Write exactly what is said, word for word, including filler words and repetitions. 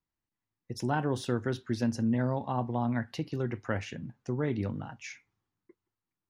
Its lateral surface presents a narrow oblong articular depression, the radial notch.